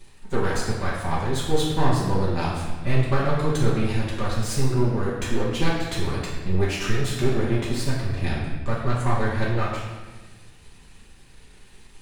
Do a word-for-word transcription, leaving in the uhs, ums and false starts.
The rest of my father's was plausible enough, and my Uncle Toby had but a single word to object to it, in which Trim stood ready to second him, but my father had not